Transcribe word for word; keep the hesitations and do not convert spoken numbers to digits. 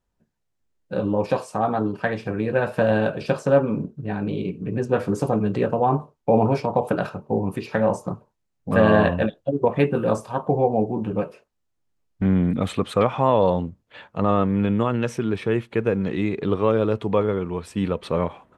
لو شخص عمل حاجة شريرة فالشخص ده م- يعني بالنسبة للفلسفة المادية طبعا هو ملهوش عقاب في الآخرة، هو مفيش حاجة أصلا. اه. فالعقاب الوحيد اللي يستحقه هو موجود دلوقتي. امم اصل بصراحة انا من النوع الناس اللي شايف كده ان ايه الغاية لا تبرر الوسيلة بصراحة.